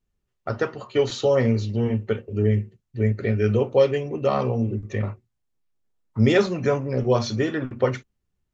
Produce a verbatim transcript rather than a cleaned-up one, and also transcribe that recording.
Até porque os sonhos do, empre- do, em- do empreendedor podem mudar ao longo do tempo. Mesmo dentro do negócio dele, ele pode